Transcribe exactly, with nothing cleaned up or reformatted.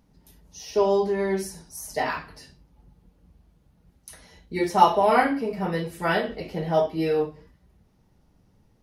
shoulders stacked. Your top arm can come in front. It can help you